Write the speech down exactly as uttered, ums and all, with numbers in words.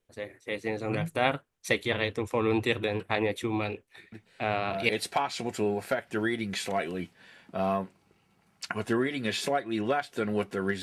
saya saya langsung daftar. Saya kira itu volunteer dan hanya cuman uh, uh, it's possible to affect the reading slightly, um, but the reading is slightly less than what the